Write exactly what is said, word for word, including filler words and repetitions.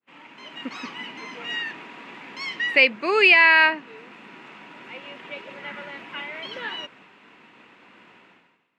Say booyah! Are you Jacob the Neverland Pirate? No.